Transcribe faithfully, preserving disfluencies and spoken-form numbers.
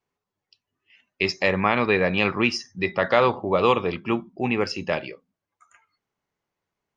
Es hermano de Daniel Ruiz, destacado jugador del club Universitario.